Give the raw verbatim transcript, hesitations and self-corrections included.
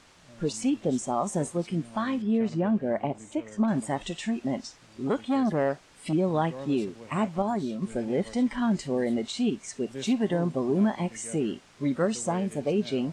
perceived themselves as looking five years younger at six months after treatment. Look younger, feel like you. Add volume for lift and contour in the cheeks with Juvederm Voluma X C. Reverse signs of aging